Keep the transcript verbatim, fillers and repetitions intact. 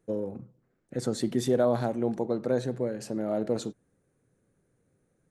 O eso sí quisiera bajarle un poco el precio, pues se me va el presupuesto.